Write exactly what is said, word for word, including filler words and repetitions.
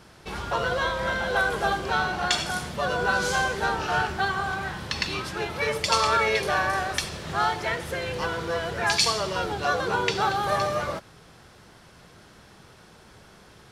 Each with his body last, are dancing on the grass.